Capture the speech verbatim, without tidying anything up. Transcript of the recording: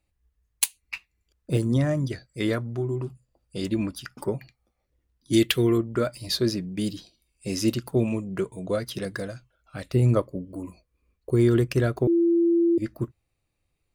Ennyanja eya bbululu eri mu kikko yeetooloddwa ensozi bbiri eziriko omuddo ogwa kiragala ate nga ku ggulu kweyolekerako ebiku.